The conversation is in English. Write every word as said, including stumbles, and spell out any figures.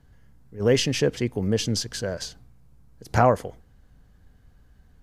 Relationships equal mission success. It's powerful.